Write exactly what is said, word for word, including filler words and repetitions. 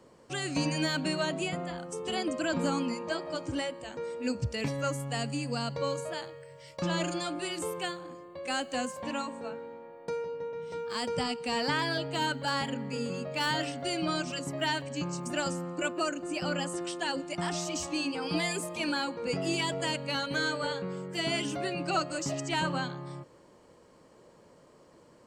Że winna była dieta, wstręt wrodzony do kotleta, lub też zostawiła posag. Czarnobylska katastrofa. A taka lalka Barbie każdy może sprawdzić wzrost, proporcje oraz kształty, aż się ślinią męskie małpy. I ja taka mała też bym kogoś chciała.